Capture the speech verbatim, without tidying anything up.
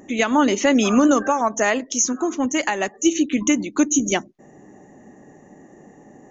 Particulièrement les familles monoparentales qui sont confrontées à la difficulté du quotidien.